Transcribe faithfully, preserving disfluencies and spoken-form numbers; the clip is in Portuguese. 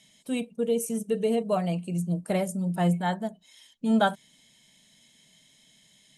substituir por esses bebê reborn, né? Que eles não crescem, não faz nada, não dá